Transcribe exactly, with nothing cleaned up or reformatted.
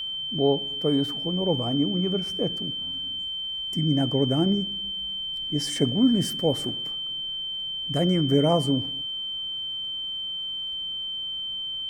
bo to jest honorowanie uniwersytetu. Tymi nagrodami jest szczególny sposób daniem wyrazu